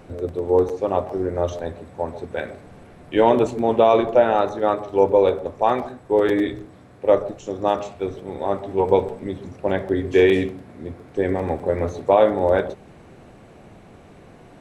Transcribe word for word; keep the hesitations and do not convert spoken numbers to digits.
zadovoljstva napravili naš neki koncept band. I onda smo dali taj naziv Antiglobal Etnopunk, koji praktično znači da smo Antiglobal, mi smo po nekoj ideji i temama kojima se bavimo, eto,